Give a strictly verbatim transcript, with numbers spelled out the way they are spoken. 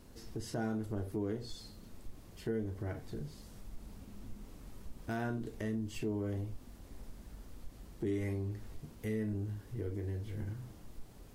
the sound of my voice during the practice and enjoy being in Yoga Nidra.